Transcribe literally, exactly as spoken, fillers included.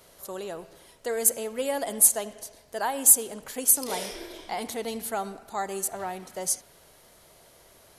portfolio. There is a real instinct that I see increasingly, uh, including from parties around this